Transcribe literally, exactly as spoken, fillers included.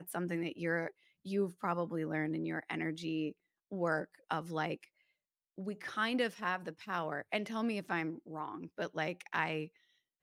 something that you're you've probably learned in your energy work of like, we kind of have the power, and tell me if I'm wrong, but like I